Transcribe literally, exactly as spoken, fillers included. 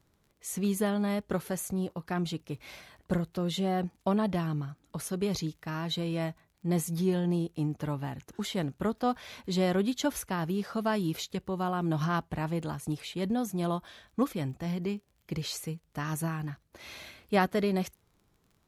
Svízelné profesní okamžiky, protože ona dáma o sobě říká, že je nezdílný introvert. Už jen proto, že rodičovská výchova jí vštěpovala mnohá pravidla, z nichž jedno znělo: mluv jen tehdy, když jsi tázána. Já tedy nechci